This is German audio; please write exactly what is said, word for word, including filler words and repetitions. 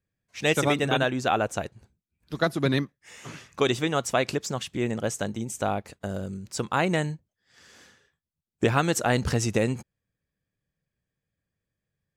Schnellste Stefan, Medienanalyse aller Zeiten. Du kannst übernehmen. Gut, ich will nur zwei Clips noch spielen, den Rest dann Dienstag. Ähm, zum einen, wir haben jetzt einen Präsidenten,